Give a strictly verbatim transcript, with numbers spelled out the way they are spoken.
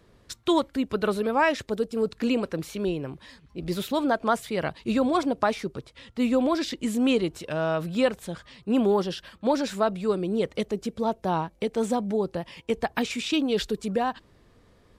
Что ты подразумеваешь под этим вот климатом семейным? И, безусловно, атмосфера. Ее можно пощупать. Ты ее можешь измерить э, в герцах, не можешь. Можешь в объеме. Нет, это теплота, это забота, это ощущение, что тебя